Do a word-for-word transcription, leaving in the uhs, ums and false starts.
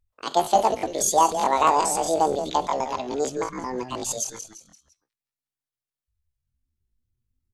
Aquest fet ha propiciat que a vegades s'hagi identificat el determinisme amb el mecanicisme.